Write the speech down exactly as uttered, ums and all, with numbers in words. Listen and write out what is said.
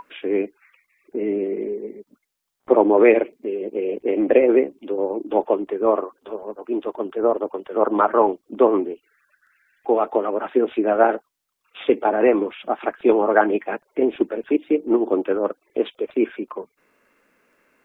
se eh, promover eh, eh, en breve do, do contedor, do, do quinto contedor, do contedor marrón, donde coa colaboración cidadá separaremos a fracción orgánica en superficie nun contedor específico